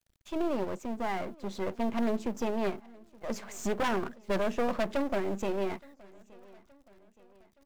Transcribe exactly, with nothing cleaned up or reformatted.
天命里我现在就是跟他们去见面习惯了，有的时候和中国人见面